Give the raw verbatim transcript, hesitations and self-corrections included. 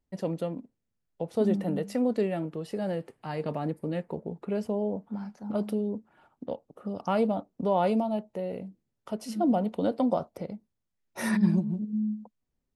점점 없어질 텐데 음, 친구들이랑도 시간을 아이가 많이 보낼 거고 그래서 맞아. 나도 너 그 아이만 너 아이만 할 때 같이 시간 많이 음, 보냈던 것 같아. 음.